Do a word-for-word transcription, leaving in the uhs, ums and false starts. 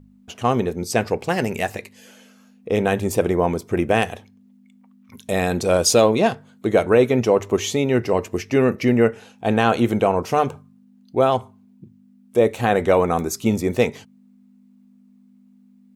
communism, central planning ethic in nineteen seventy-one was pretty bad. And uh, so, yeah, we got Reagan, George Bush Senior, George Bush Junior, and now even Donald Trump. Well, they're kind of going on this Keynesian thing.